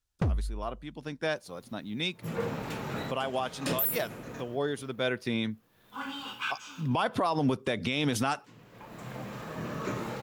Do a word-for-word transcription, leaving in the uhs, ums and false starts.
Obviously, a lot of people think that, so that's not unique. But I watched and thought, yeah, the Warriors are the better team. Uh, my problem with that game is not